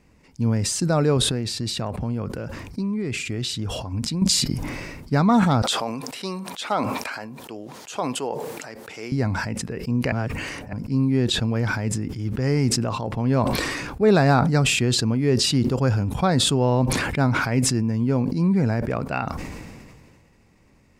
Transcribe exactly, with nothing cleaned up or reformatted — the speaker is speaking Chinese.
因为四到六岁是小朋友的音乐学习黄金期，雅马哈从听、唱、弹、读、创作来培养孩子的音感，让音乐成为孩子一辈子的好朋友。未来啊，要学什么乐器都会很快速哦，让孩子能用音乐来表达。